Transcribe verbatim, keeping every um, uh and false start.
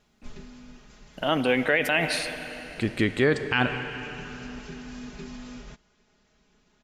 I'm doing great, thanks. Good, good, good. And